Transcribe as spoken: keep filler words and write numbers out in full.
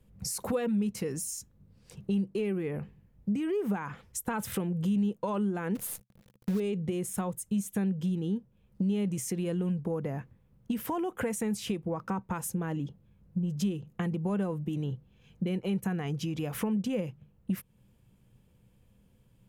square meters in area. The river starts from Guinea All Lands, wey dey southeastern Guinea near the Sierra Leone border. E follow crescent shape waka pass Mali, Niger and the border of Benin, then enter Nigeria. From there,